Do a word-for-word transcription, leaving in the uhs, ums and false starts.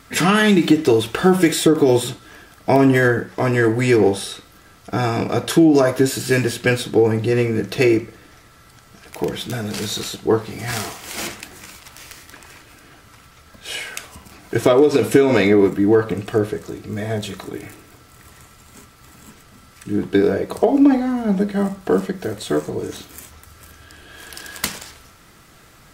trying to get those perfect circles on your on your wheels, um, a tool like this is indispensable in getting the tape. Of course, none of this is working out. If I wasn't filming, it would be working perfectly, magically. You would be like, oh my god, look how perfect that circle is.